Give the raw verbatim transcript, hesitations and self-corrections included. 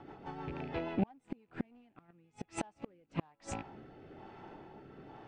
Once the Ukrainian army successfully attacks